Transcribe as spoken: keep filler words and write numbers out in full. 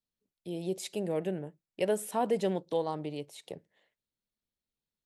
İii, yetişkin gördün mü? Ya da sadece mutlu olan bir yetişkin.